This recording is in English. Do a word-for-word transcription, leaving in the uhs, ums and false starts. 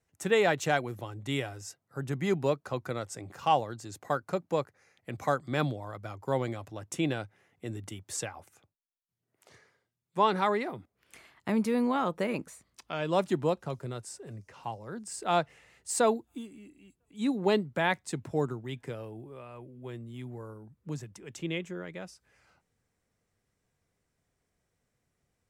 Today I chat with Von Diaz. Her debut book, Coconuts and Collards, is part cookbook and part memoir about growing up Latina in the Deep South. Von, how are you? I'm doing well, thanks. I loved your book, Coconuts and Collards. Uh, so y- you went back to Puerto Rico uh, when you were, was it a teenager, I guess?